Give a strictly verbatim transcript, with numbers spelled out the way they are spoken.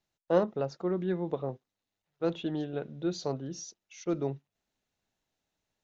un place Colombier Vaubrun, vingt-huit mille deux cent dix Chaudon